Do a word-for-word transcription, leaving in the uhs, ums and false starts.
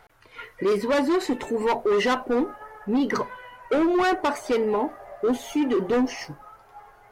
Les oiseaux se trouvant au Japon migrent au moins partiellement au sud d'Honshu.